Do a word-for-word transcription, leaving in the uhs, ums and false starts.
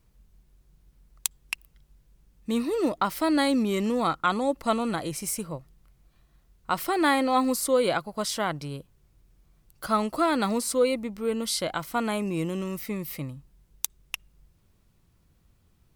Mihunu afanan mmienu a ano pa no na esisi hɔ. Afanan no ahosuo yɛ akokɔsradeɛ. Kanko a n'ahosuo yɛ bibire no hyɛ afanan mmienu no mfimfini.